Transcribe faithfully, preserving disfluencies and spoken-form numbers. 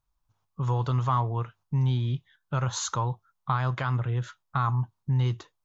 Fod yn fawr, ni, yr ysgol, ail ganrif, am, nid.